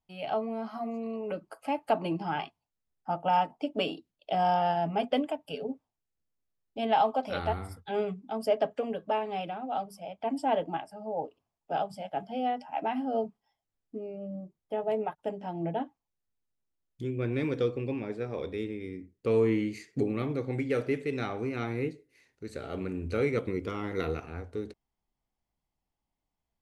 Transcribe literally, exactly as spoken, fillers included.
thì ông không được phép cầm điện thoại hoặc là thiết bị à, máy tính các kiểu, nên là ông có thể tránh À, ừ, ông sẽ tập trung được ba ngày đó và ông sẽ tránh xa được mạng xã hội và ông sẽ cảm thấy à, thoải mái hơn, ừm, cho vay mặt tinh thần rồi đó. nhưng mà nếu mà tôi không có mạng xã hội đi thì tôi buồn lắm, tôi không biết giao tiếp thế nào với ai hết. Tôi sợ mình tới gặp người ta lạ lạ, tôi